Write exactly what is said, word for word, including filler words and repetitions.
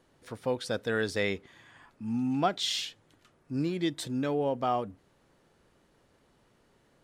for folks that there is a much needed to know about